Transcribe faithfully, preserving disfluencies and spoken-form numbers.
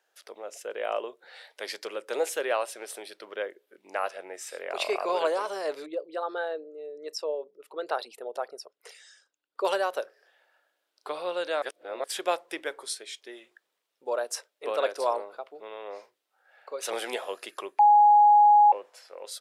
v tomhle seriálu. Takže tohle, tenhle seriál si myslím, že to bude nádherný seriál. Počkej, koho hledáte? Uděláme něco v komentářích, nebo tak něco. Koho hledáte? Koho hledám? No, třeba typ jako seš ty. Borec, Borec intelektuál, no, chápu. No, no, no. Samozřejmě holky klub od osm